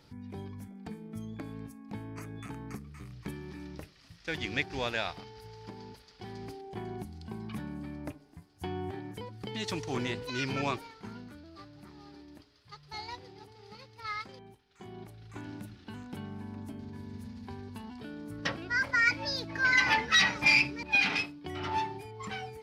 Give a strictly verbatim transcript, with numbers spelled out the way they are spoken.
เจ้าหญิงไม่กลัวเลยอ่ะนี่ชมพูนี่นี่ม่วง